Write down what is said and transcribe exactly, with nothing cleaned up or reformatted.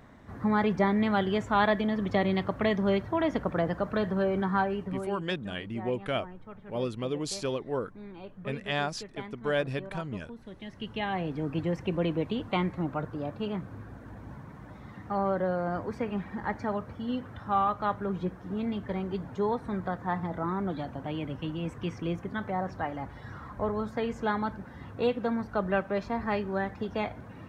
हमारी जानने वाली है, सारा दिन उस बेचारी ने कपड़े धोए, थोड़े से कपड़े थे, कपड़े धोए, नहाई धोई. Before midnight, he woke up while his mother was still at work and asked if the bread had come yet. सोचें उसकी क्या एज होगी, जो उसकी बड़ी बेटी टेंथ में पढ़ती है, ठीक है. और उसे अच्छा वो ठीक ठाक, आप लोग यकीन नहीं करेंगे, जो सुनता था हैरान हो जाता था. ये देखिए, ये इसकी स्लीव्स कितना प्यारा स्टाइल है. और वो सही सलामत, एकदम उसका ब्लड प्रेशर हाई हुआ है, ठीक है.